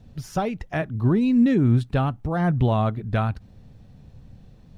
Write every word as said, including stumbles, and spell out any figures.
site at green news dot brad blog dot com.